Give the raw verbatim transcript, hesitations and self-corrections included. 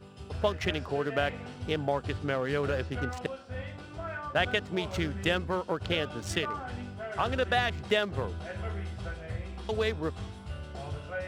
a functioning quarterback in Marcus Mariota if he can stay. That gets me to Denver or Kansas City. I'm going to bash Denver. Away